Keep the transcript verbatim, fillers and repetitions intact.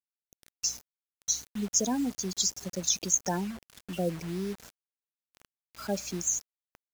Ветеран Отечества Таджикистан Бабиев Хафиз.